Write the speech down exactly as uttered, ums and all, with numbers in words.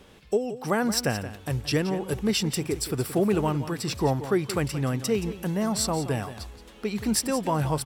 All grandstand and general admission tickets for the Formula One British Grand Prix twenty nineteen are now sold out, but you can still buy hospitality